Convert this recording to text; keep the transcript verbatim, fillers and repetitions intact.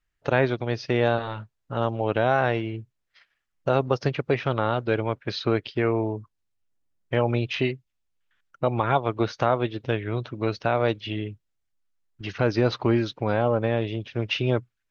Atrás eu comecei a, a namorar e estava bastante apaixonado. Era uma pessoa que eu realmente amava, gostava de estar junto, gostava de, de fazer as coisas com ela, né? A gente não tinha